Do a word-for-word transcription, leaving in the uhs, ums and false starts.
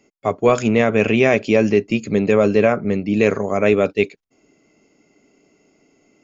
Papua Ginea Berria ekialdetik mendebaldera mendilerro garai batek.